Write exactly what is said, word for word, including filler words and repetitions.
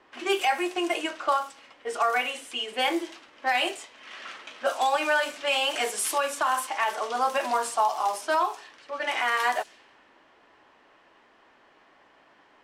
I think everything that you cooked is already seasoned, right? The only really thing is the soy sauce adds a little bit more salt also. So we're going to add